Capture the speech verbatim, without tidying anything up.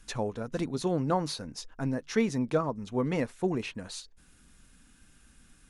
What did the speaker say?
told her that it was all nonsense and that trees and gardens were mere foolishness.